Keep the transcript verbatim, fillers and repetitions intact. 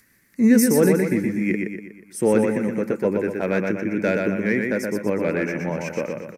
این یه سوال کلیدیه، سوالی که نکات قابل توجهی رو در دنیای کسب و کار برای شما آشکار می‌کنه.